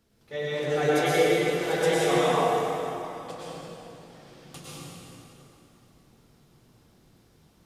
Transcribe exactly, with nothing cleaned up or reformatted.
Okay, and then I take it, I take it off.